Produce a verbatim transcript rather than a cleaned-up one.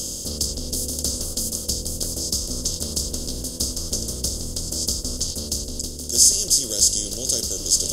The C M C Rescue multi-purpose device